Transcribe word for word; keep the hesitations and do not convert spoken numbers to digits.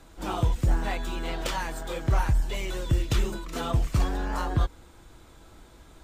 Packing and blocks with rocks, little do you know. I'm a